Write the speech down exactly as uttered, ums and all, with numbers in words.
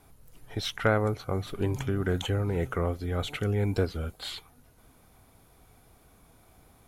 His travels also include a journey across the Australian deserts.